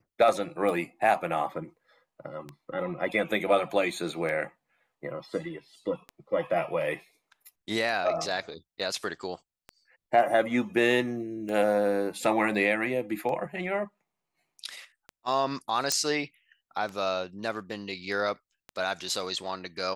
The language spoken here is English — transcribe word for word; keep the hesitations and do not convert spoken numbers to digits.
doesn't really happen often. Um, I don't. I can't think of other places where, you know, city is split quite that way. Yeah, uh, exactly. Yeah, it's pretty cool. Ha- have you been uh, somewhere in the area before in Europe? Um, honestly, I've uh, never been to Europe, but I've just always wanted to go.